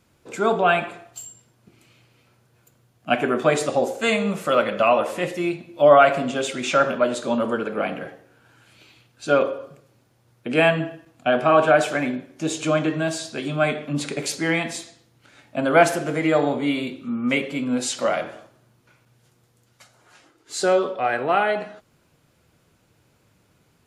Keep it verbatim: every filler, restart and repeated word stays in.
Drill blank. I could replace the whole thing for like a dollar fifty, or I can just resharpen it by just going over to the grinder. So again, I apologize for any disjointedness that you might experience, and the rest of the video will be making this scribe. So I lied.